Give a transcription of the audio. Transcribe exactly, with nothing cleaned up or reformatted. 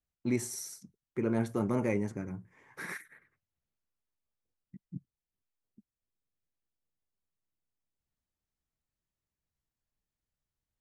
list film yang harus ditonton kayaknya sekarang.